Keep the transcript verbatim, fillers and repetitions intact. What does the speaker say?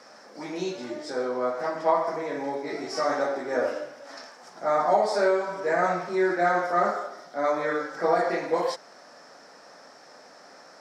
We need you, so uh, come talk to me and we'll get you signed up together. Uh, also, down here, down front, uh, we are collecting books.